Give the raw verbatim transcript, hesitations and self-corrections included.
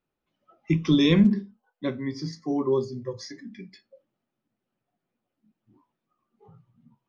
He claimed that Missus Ford was intoxicated.